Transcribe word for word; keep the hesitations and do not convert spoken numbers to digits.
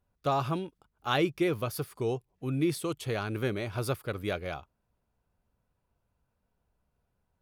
تاہم، آئی کے وصف کو انیس سو چھیانوے میں حذف کر دیا گیا۔